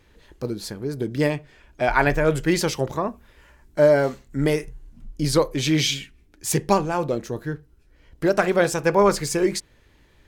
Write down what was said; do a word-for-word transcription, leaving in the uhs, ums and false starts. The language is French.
pas de services, de biens euh, à l'intérieur du pays, ça je comprends. Euh, mais ils ont, j'ai, j'ai, c'est pas loud dans le trucker. Puis là, t'arrives à un certain point parce que c'est eux qui...